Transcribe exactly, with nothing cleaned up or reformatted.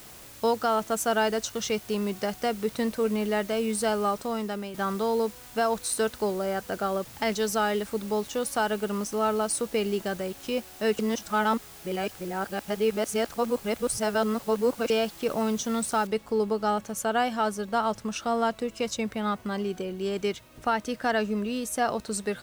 O, Qalatasarayda çıxış etdiyi müddətdə bütün turnirlərdə yüz əlli altı oyunda meydanda olub və otuz dörd qolla yadda qalıb. Əlcəzairli futbolçu Sarı Qırmızılarla Super Liqada iki, ölkünü çıxaran deyək ki, oyuncunun sabiq klubu Qalatasaray hazırda altmış xalla Türkiyə çempionatına liderlik edir. Fatih Qaragümrük isə otuz bir